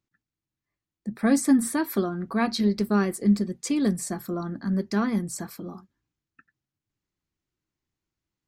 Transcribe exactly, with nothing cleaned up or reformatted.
The prosencephalon gradually divides into the telencephalon and the diencephalon.